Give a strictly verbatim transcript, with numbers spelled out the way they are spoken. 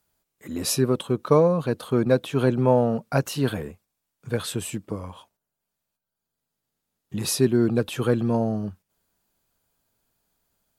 Laissez votre corps être naturellement attiré vers ce support. Laissez-le naturellement